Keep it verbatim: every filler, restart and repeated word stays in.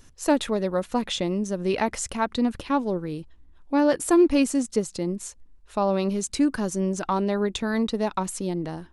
Such were the reflections of the ex-captain of cavalry, while at some paces' distance, following his two cousins on their return to the hacienda.